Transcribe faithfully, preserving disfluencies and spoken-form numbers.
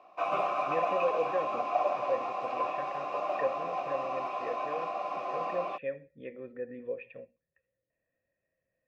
Zmierniałe od razu wejdzie Podlasiaka, zgadzując ramieniem przyjaciela i tępiąc się jego zgadliwością.